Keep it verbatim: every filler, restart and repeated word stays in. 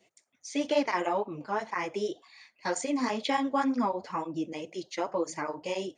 司機大佬唔該快啲，頭先喺將軍澳唐賢里跌咗部手機，